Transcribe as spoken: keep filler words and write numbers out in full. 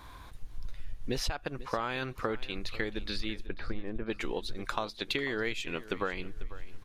Mishapen prion proteins carry the disease between individuals and cause deterioration of the brain.